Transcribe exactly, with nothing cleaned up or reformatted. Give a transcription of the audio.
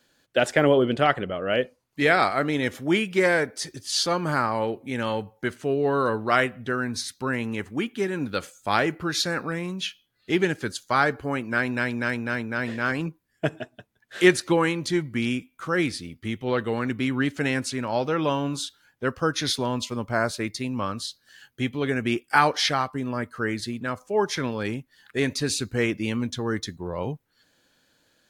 that's kind of what we've been talking about, right? Yeah. I mean, if we get somehow, you know, before or right during spring, if we get into the five percent range, even if it's five point nine nine nine nine nine nine, it's going to be crazy. People are going to be refinancing all their loans, their purchase loans from the past eighteen months. People are going to be out shopping like crazy. Now, fortunately, they anticipate the inventory to grow.